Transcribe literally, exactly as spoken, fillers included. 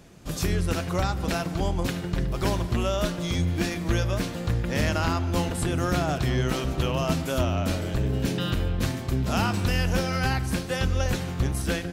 The tears that I cried for that woman are gonna flood you, big river, and I'm gonna sit right here until I die. I met her accidentally in Saint